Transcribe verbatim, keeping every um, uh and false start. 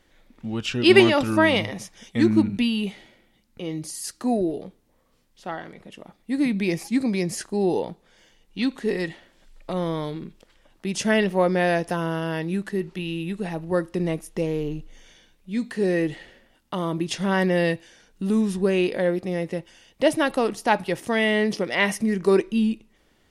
What you're even your friends. In... You could be in school. Sorry, I mean cut you off. You could be in, you can be in school. You could um be training for a marathon. You could be you could have work the next day. You could um be trying to lose weight or everything like that. That's not going to stop your friends from asking you to go to eat.